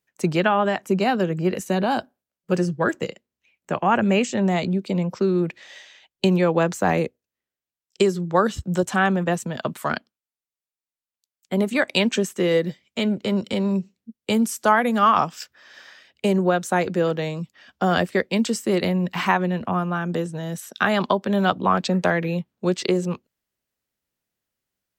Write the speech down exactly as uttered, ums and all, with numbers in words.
to get all that together, to get it set up, but it's worth it. The automation that you can include in your website is worth the time investment upfront. And if you're interested in in in in starting off in website building, uh, if you're interested in having an online business, I am opening up Launching thirty, which is